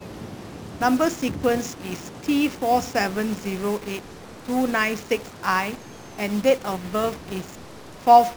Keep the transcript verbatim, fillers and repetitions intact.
Number sequence is T four seven zero eight two nine six I and date of birth is fourth